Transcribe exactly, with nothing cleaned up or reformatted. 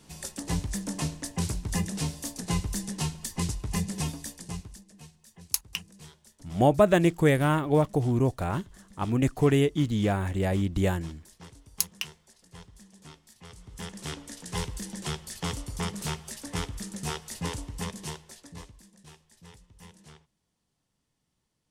Mombasa ni kwega gwa kuhuruka amu ni kuri iria ria Indian.